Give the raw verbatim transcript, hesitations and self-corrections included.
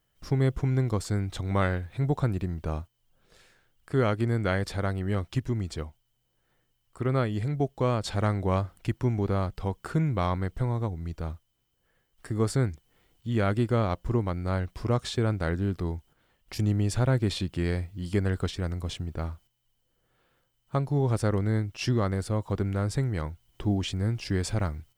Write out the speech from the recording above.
품에 품는 것은 정말 행복한 일입니다. 그 아기는 나의 자랑이며 기쁨이죠. 그러나 이 행복과 자랑과 기쁨보다 더 큰 마음의 평화가 옵니다. 그것은 이 아기가 앞으로 만날 불확실한 날들도 주님이 살아계시기에 이겨낼 것이라는 것입니다. 한국어 가사로는 주 안에서 거듭난 생명, 도우시는 주의 사랑,